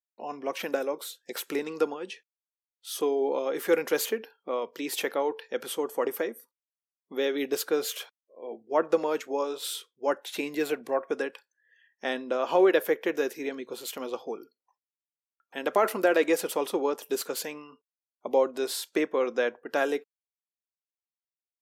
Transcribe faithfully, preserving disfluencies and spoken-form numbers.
on Blockchain Dialogues explaining the merge. So uh, if you're interested, uh, please check out episode forty-five, where we discussed uh, what the merge was, what changes it brought with it, and uh, how it affected the Ethereum ecosystem as a whole. And apart from that, I guess it's also worth discussing about this paper that Vitalik